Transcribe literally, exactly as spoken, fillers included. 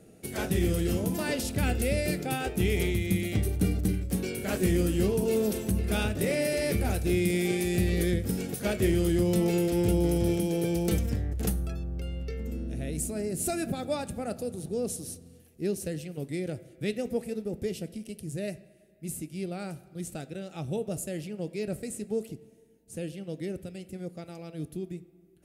Cadê o ioiô? Mas cadê, cadê? Cadê o ioiô? Cadê, cadê? Cadê o ioiô? É isso aí. Samba e pagode para todos os gostos. Eu, Serginho Nogueira. Vender um pouquinho do meu peixe aqui. Quem quiser me seguir lá no Instagram, arroba Serginho Nogueira. Facebook, Serginho Nogueira. Também tem meu canal lá no YouTube.